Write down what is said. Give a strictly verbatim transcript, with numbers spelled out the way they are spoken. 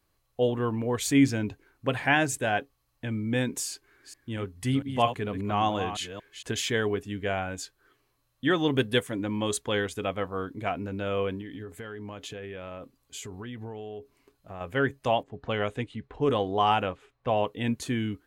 older, more seasoned, but has that immense, you know, deep bucket of knowledge to share with you guys. You're a little bit different than most players that I've ever gotten to know, and you're, you're very much a uh, cerebral, uh, very thoughtful player. I think you put a lot of thought into